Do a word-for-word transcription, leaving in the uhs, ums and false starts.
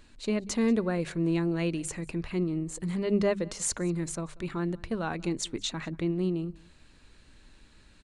She had turned away from the young ladies, her companions, and had endeavoured to screen herself behind the pillar against which I had been leaning.